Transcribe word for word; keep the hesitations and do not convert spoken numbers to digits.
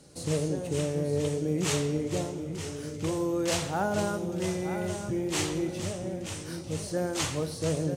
که میگم روی حرم میپیچه حسین حسین